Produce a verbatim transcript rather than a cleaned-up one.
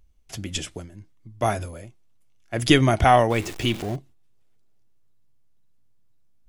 to be just women, by the way. I've given my power away to people.